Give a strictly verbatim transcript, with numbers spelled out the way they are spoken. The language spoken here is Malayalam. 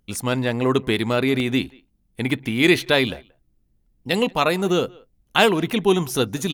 സെയിൽസ്മാൻ ഞങ്ങളോട് പെരുമാറിയ രീതി എനിക്ക് തീരെ ഇഷ്ടായില്ല. ഞങ്ങൾ പറയുന്നത് അയാൾ ഒരിക്കൽ പോലും ശ്രദ്ധിച്ചില്ല.